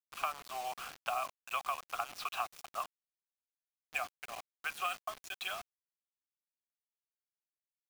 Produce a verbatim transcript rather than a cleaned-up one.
anfangen, so da locker und dran zu tanzen, ne? Ja, genau. Willst du anfangen, Cynthia?